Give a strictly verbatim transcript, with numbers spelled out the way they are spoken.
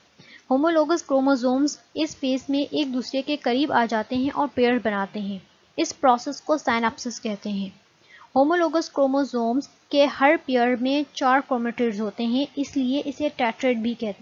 Homologous chromosomes इस phase में एक दूसरे के करीब आ जाते हैं और पेयर बनाते हैं। इस प्रोसेस को साइनेप्सिस कहते हैं। होमोलोगस क्रोमोसोम्स के हर पेयर में चार क्रोमेटिड्स होते हैं, इसलिए इसे टेट्राड भी कहते हैं।